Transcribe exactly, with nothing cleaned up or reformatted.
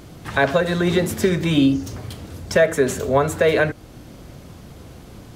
I pledge allegiance to thee, Texas, one state under